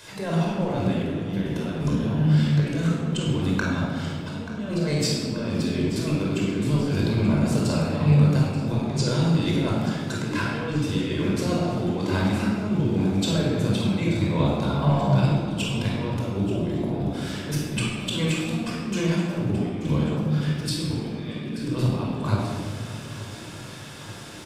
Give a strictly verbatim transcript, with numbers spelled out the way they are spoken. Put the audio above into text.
최대한 활보라는 이런 일이 있다는 거예요. 그러니까 일단 좀 보니까 황금영장의 친구가 이제 윤석열 쪽 윤석열 대통령 만났었잖아요. 그러니까 딱 제가 하는 얘기가 그때 다녀온 뒤에 영장하고 당이 상담 부분 문천에 대해서 정리가 된 것 같다. 그러니까 좀 된 것 같다고 보고 있고 그래서 적극적인 초등품 중에 하나로 보고 있는 거예요. 지금 보면 예를 들어서